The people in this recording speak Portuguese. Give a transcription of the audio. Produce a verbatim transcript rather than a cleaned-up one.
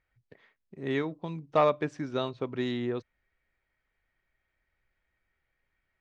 Eu, quando estava pesquisando sobre